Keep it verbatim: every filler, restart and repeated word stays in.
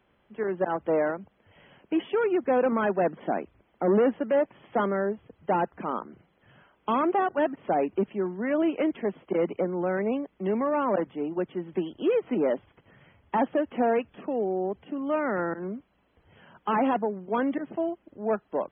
out there, be sure you go to my website, elizabeth summers dot com. On that website, if you're really interested in learning numerology, which is the easiest esoteric tool to learn, I have a wonderful workbook